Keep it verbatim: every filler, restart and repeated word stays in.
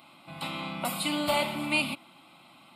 but you let me